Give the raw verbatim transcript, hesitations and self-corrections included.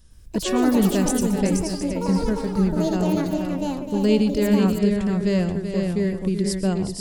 A charm invests the face, imperfectly beheld. The lady dare not lift her veil, for fear it be dispelled.